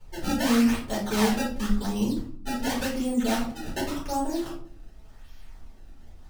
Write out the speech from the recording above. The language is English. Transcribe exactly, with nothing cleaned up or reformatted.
the things that they complain that they end up with the product.